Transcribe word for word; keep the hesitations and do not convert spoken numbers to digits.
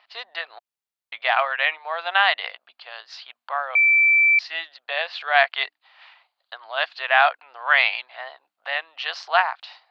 Sid didn't like Goward any more than I did, because he'd borrowed Sid's best racket and left it out in the rain, and then just laughed.